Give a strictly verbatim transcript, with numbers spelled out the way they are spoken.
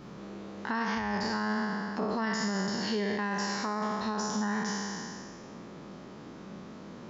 I had an appointment here at half past nine.